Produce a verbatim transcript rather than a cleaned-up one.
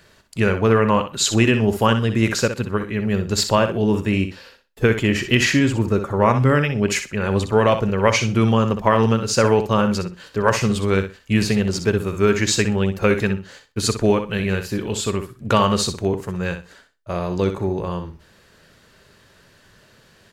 you know, whether or not Sweden will finally be accepted, you know, despite all of the Turkish issues with the Quran burning, which, you know, was brought up in the Russian Duma in the parliament several times, and the Russians were using it as a bit of a virtue signaling token to support, you know, to or sort of garner support from their uh, local um,